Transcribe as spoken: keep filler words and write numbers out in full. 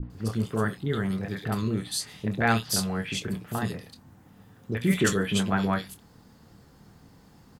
looking for an earring that had come loose and bounced somewhere she couldn't find it. The future version of my wife